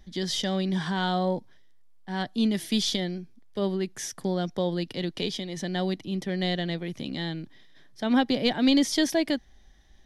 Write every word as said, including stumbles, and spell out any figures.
just showing how uh, inefficient public school and public education is, and now with internet and everything. And so I'm happy. I mean, it's just like a